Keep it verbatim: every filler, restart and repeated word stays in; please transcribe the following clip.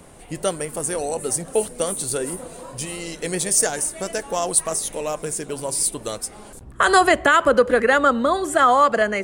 e também fazer obras importantes aí de emergenciais, para adequar o espaço escolar para receber os nossos estudantes. A nova etapa do programa Mãos à Obra na